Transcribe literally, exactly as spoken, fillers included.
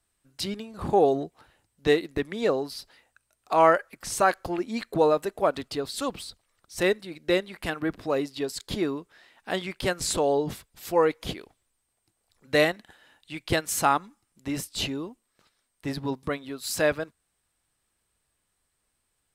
dining whole, the, the meals are exactly equal of the quantity of soups. So you, then you can replace just Q and you can solve for a Q. Then you can sum these two. This will bring you seven